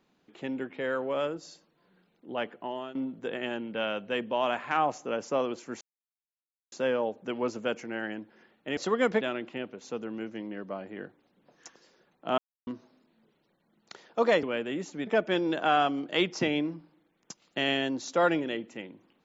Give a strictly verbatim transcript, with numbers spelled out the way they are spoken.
KinderCare was, like on, the, and uh, they bought a house that I saw that was for sale that was a veterinarian. And so we're going to pick down on campus, so they're moving nearby here. Um, okay, anyway, they used to be up in um, eighteen and starting in eighteen.